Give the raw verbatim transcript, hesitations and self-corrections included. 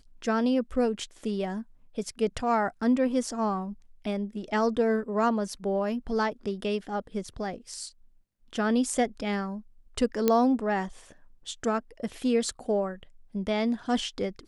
Johnny approached Thea, his guitar under his arm, and the elder Rama's boy politely gave up his place. Johnny sat down, took a long breath, struck a fierce chord, and then hushed it